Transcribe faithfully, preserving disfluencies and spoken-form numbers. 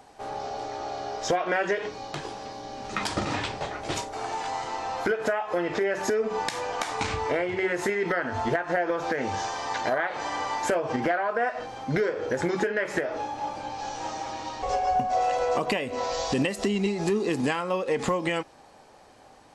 Swap magic. Flip top on your P S two. And you need a C D burner. You have to have those things. Alright? So, you got all that? Good. Let's move to the next step. Okay, the next thing you need to do is download a program